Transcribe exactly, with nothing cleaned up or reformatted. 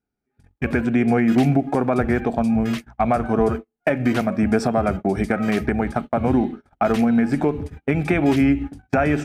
এতে যদি মই ৰুম বুক কৰবা লাগে তখন মই আমাৰ ঘৰৰ এক বিঘা মাটি বেচাবা লাগব সেইকাৰণে এতে মই থাকবা নৰো আৰু মই মেজিকত এংকে বহি যাই